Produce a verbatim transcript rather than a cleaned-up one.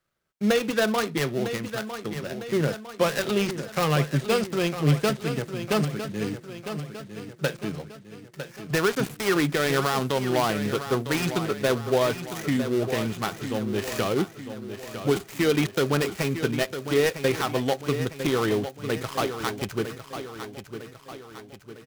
maybe there might be a war game there might be a there. Who knows? But at least it's kind of like, we've done something, we've done something different, we've done something new, let's move on. There is a theory going around online that the reason that there were two war games matches on this show was purely so when it came to next year, they have a lot of material to make a hype package with.